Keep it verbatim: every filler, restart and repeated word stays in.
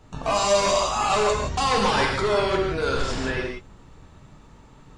Oh, oh, oh my goodness me.